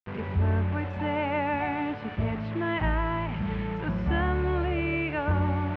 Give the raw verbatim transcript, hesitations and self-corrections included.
If love waits there to catch my eye, so suddenly, oh,